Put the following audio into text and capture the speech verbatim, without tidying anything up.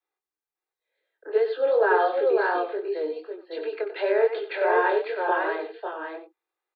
This would allow, this would allow for these sequences to be compared to try to find, find